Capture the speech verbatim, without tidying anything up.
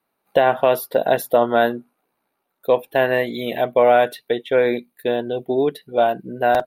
درخواست از من گفتن این عبارت به جای گونه بود و نه